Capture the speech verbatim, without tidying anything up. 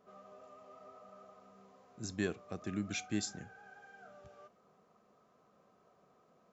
сбер а ты любишь песни